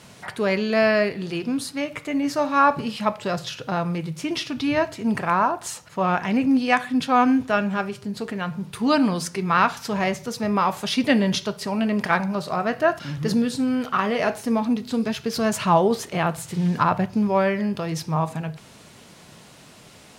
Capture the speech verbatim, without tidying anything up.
Aktueller Lebensweg, den ich so habe. Ich habe zuerst äh, Medizin studiert in Graz, vor einigen Jahren schon. Dann habe ich den sogenannten Turnus gemacht. So heißt das, wenn man auf verschiedenen Stationen im Krankenhaus arbeitet. Mhm. Das müssen alle Ärzte machen, die zum Beispiel so als Hausärztinnen arbeiten wollen. Da ist man auf einer